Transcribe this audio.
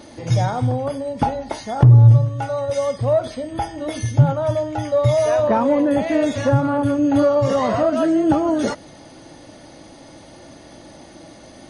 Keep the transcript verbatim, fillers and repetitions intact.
কেমন শ্যামানন্দ রথ সিন্ধু স্নানানন্দ, কেমন শ্যামানন্দ রথ সিন্ধু